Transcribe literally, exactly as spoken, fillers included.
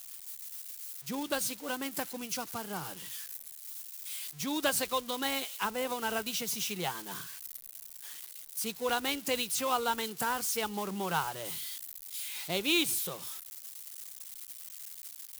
Giuda sicuramente ha cominciato a parlare. Giuda secondo me aveva una radice siciliana. Sicuramente iniziò a lamentarsi e a mormorare. Hai visto?